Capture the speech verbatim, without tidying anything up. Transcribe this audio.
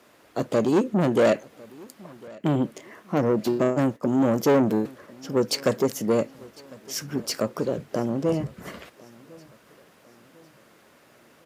あたりまで、うん、ハローズはなんかもう全部すごい地下鉄ですぐ近くだったので、